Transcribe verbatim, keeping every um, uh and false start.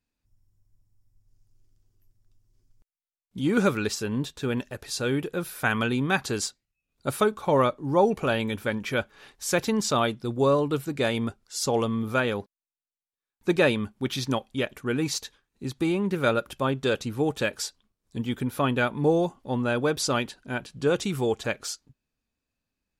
You have listened to an episode of Family Matters, a folk horror role-playing adventure set inside the world of the game Solemn Veil. The game, which is not yet released, is being developed by Dirty Vortex, and you can find out more on their website at dirty vortex